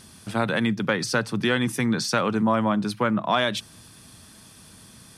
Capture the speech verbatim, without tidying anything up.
I've had any debate settled. The only thing that's settled in my mind is when I actually